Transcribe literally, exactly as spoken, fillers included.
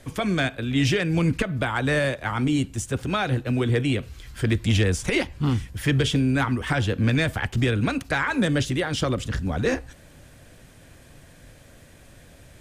فما لجان منكبة على عملية استثمار الأموال هذه في الاتجاه صحيح في باش نعملوا حاجة منافع كبيرة للمنطقة. عندنا مشاريع إن شاء الله باش نخدموا عليها.